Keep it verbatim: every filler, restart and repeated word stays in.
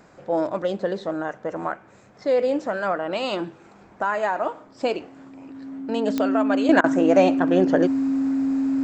வைப்போம் அப்படின்னு சொல்லி சொன்னார் பெருமாள். சரின்னு சொன்ன உடனே தாயாரும் சரி நீங்கள் சொல்கிற மாதிரியே நான் செய்கிறேன் அப்படின்னு சொல்லி